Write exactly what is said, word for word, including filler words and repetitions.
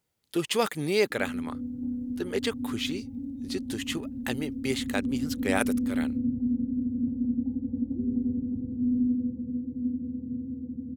تُہۍ چھِو اکھ نیک رہنما تہٕ مےٚ چھےٚ خوشی ز تُہۍ چھِو امہ پیش قدمی ہنٛز قیادت کران۔